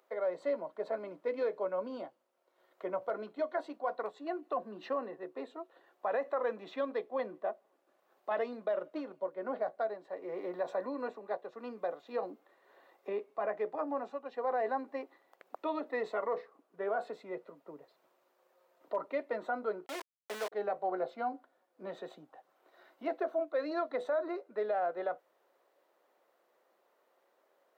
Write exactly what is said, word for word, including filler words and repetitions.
agradecemos, que es al Ministerio de Economía, que nos permitió casi cuatrocientos millones de pesos para esta rendición de cuenta, para invertir, porque no es gastar en, en la salud, no es un gasto, es una inversión, eh, para que podamos nosotros llevar adelante todo este desarrollo de bases y de estructuras. ¿Por qué? Pensando en qué es lo que la población necesita. Y este fue un pedido que sale de la... De la